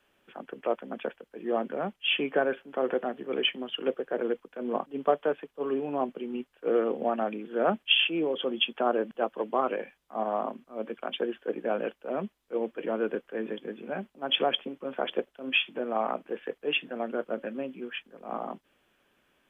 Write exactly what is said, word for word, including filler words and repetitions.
s-a întâmplat în această perioadă și care sunt alternativele și măsurile pe care le putem lua. Din partea sectorului unu am primit uh, o analiză și o solicitare de aprobare a declanșării stării de alertă pe o perioadă de treizeci de zile. În același timp însă așteptăm și de la D S P și de la Garda de Mediu și de la